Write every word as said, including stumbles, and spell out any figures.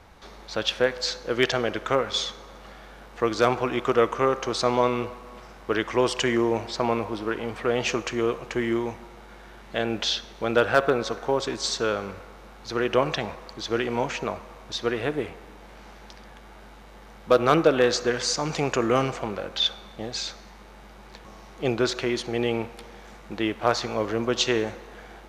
such facts every time it occurs. For example, it could occur to someone very close to you, someone who's very influential to you, to you. And when that happens, of course, it's, um, it's very daunting, it's very emotional, it's very heavy. But nonetheless, there's something to learn from that, yes? In this case, meaning the passing of Rinpoche,